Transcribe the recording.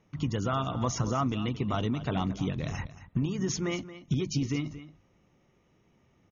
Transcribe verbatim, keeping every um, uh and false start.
की जजा व सजा मिलने के बारे में कलाम किया गया है। नीज इसमें ये चीजें